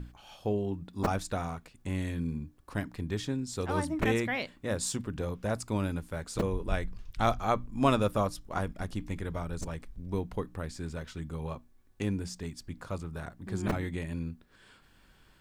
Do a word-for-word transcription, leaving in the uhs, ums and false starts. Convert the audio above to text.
hold livestock in cramped conditions. So those oh, I think big, that's great. Yeah, super dope. That's going in effect. So like, I, I, one of the thoughts I, I keep thinking about is like, will pork prices actually go up in the States because of that? Because mm-hmm. now you're getting